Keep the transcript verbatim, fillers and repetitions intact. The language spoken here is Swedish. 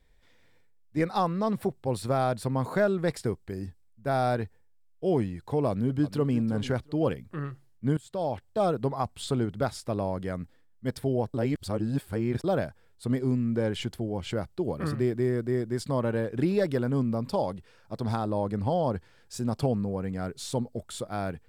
Det är en annan fotbollsvärld som man själv växte upp i, där oj, kolla, nu byter ja, de in en tjugoett-åring. Mm. Nu startar de absolut bästa lagen med två lare som är under tjugotvå tjugoett år. Mm. Alltså det, det, det, det är snarare regel än undantag att de här lagen har sina tonåringar som också är